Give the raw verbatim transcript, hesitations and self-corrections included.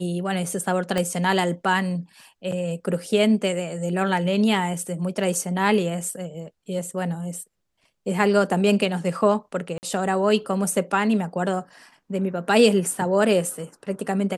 y bueno, ese sabor tradicional al pan eh, crujiente de, del horno a leña es, es muy tradicional y es, eh, y es bueno, es, es algo también que nos dejó, porque yo ahora voy y como ese pan y me acuerdo de mi papá y el sabor es, es prácticamente